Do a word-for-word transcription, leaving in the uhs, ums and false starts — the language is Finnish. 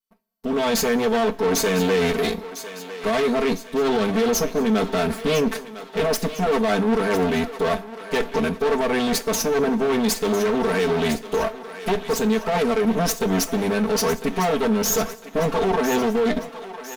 punaiseen ja valkoiseen leiriin. Kaihari, tuolloin vielä sukunimeltään Pink, edusti Puolaväen urheiluliittoa, Kekkonen porvarillista Suomen voimistelu- ja urheiluliittoa. Kekkosen ja Kaiharin ystävystyminen osoitti käytännössä, kuinka urheilu voi